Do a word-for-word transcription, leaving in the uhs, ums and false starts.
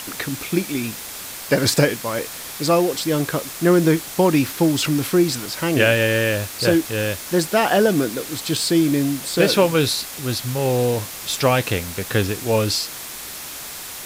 completely devastated by it is I watch the uncut, you know, when the body falls from the freezer that's hanging. Yeah, yeah, yeah. yeah so yeah, yeah. there's that element that was just seen in certain... This one was, was more striking because it was